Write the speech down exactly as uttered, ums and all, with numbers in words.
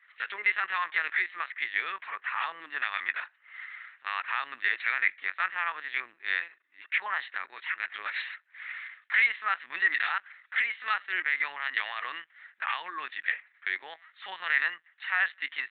자, 쫑디 산타와 함께하는 크리스마스 퀴즈 바로 다음 문제 나갑니다. 아, 다음 문제 제가 낼게요. 산타 할아버지 지금 예, 피곤하시다고 잠깐 들어가셨어요. 크리스마스 문제입니다. 크리스마스를 배경으로 한 영화로는 나홀로 집에, 그리고 소설에는 찰스 디킨스